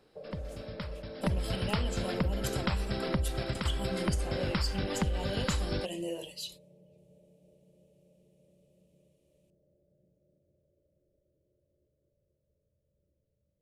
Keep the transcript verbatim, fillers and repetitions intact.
Por lo general, los evaluadores trabajan como expertos, administradores, investigadores o emprendedores.